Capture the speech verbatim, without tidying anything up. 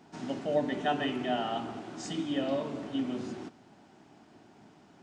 Before becoming uh, C E O, he was